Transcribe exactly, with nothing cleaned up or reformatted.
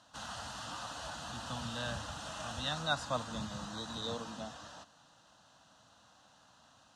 Yang aspal punya, jadi orang dah